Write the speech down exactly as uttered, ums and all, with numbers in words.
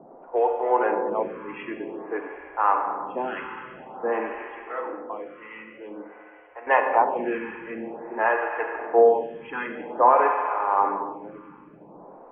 Hawthorn and, and ultimately shooters could um, change, then you grab it with both hands, and, and that happened. And, and you know, as I said before, Shane's excited. Um,